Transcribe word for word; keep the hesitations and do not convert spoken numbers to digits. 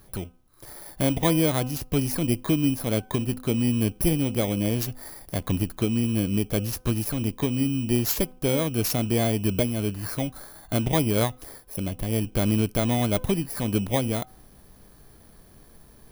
tôt. Un broyeur à disposition des communes sur la communauté de communes Pyrénées-Garonnaises. La communauté de communes met à disposition des communes des secteurs de Saint-Béat et de Bagnères-de-Luçon un broyeur. Ce matériel permet notamment la production de broyats